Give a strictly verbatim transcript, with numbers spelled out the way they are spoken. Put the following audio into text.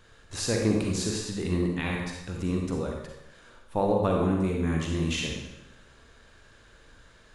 The second consisted in an act of the intellect, followed by one of the imagination.